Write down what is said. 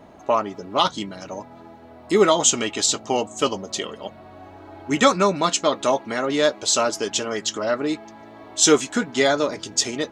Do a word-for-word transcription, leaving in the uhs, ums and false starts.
body than rocky matter, it would also make a superb filler material. We don't know much about dark matter yet, besides that it generates gravity, so if you could gather and contain it